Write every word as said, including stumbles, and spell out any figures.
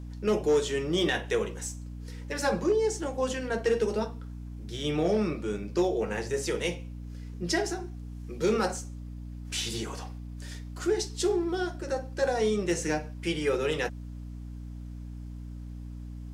の語順になっております。で、皆さん ブイエス の語順になってるってことは疑問文と同じですよね。じゃあ皆さん、文末、ピリオド。クエスチョンマークだったらいいんですが、ピリオドになって